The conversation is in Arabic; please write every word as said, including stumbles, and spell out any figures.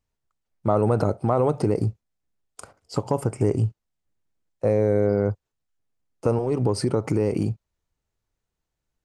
معلومات ع- معلومات تلاقي، ثقافة تلاقي، آه... تنوير بصيرة تلاقي.